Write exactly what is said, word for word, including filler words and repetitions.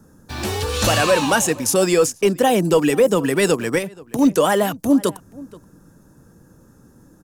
Para ver más episodios, entra en doble u doble u doble u punto ala punto com.